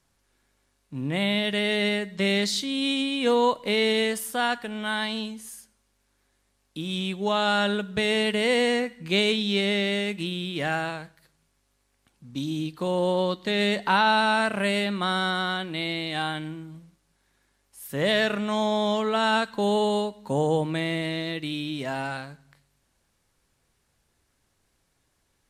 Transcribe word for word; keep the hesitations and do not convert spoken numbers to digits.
Nere desio ezak naiz, igual bere gehiegiak, bikote harremanean, zer nolako komeriak.